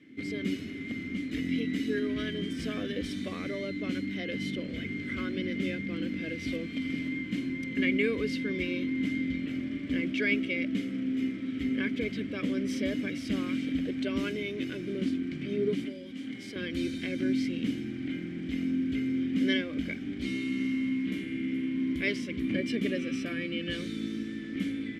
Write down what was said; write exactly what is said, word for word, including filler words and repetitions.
And I peeked through one and saw this bottle up on a pedestal, like prominently up on a pedestal. And I knew it was for me, and I drank it. And after I took that one sip, I saw the dawning of the most beautiful sun you've ever seen. And then I woke up. I just like, I took it as a sign, you know?